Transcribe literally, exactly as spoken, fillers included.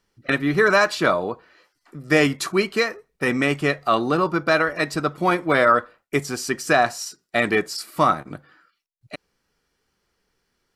And if you hear that show, they tweak it, they make it a little bit better, and to the point where it's a success and it's fun.